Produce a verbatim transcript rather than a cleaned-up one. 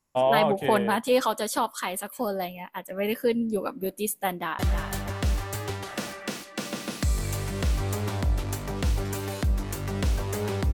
อ๋อรายบุคโอเคคลนะที่เขาจะชอบใครสักคนอะไรเงี้ยอาจจะไม่ได้ขึ้นอยู่กับ beauty standard